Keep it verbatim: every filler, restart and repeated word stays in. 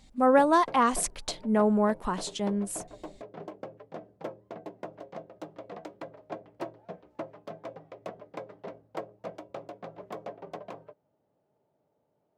Marilla asked no more questions.